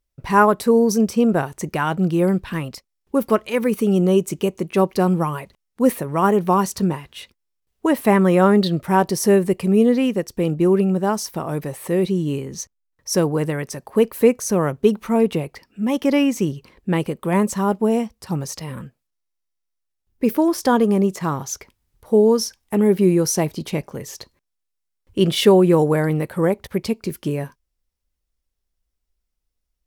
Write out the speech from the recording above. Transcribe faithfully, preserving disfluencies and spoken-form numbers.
Power tools and timber to garden gear and paint. We've got everything you need to get the job done right, with the right advice to match. We're family owned and proud to serve the community that's been building with us for over thirty years. So whether it's a quick fix or a big project, make it easy. Make it Grants Hardware, Thomastown. Before starting any task, pause and review your safety checklist. Ensure you're wearing the correct protective gear.